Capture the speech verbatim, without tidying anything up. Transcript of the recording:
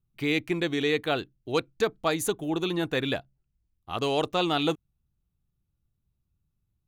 കേക്കിന്റെ വിലയേക്കാൾ ഒറ്റ പൈസ കൂടുതലും ഞാൻ തരില്ല! അത് ഓർത്താൽ നല്ലത്.